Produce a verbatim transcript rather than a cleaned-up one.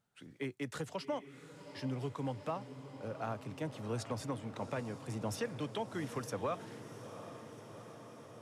Et, et très franchement, je ne le recommande pas euh, à quelqu'un qui voudrait se lancer dans une campagne présidentielle, d'autant qu'il faut le savoir,